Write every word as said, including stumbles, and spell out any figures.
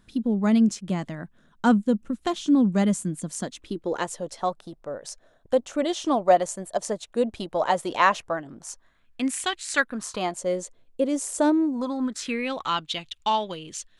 people running together, of the professional reticence of such people as hotel keepers, the traditional reticence of such good people as the Ashburnhams. In such circumstances, it is some little material object always,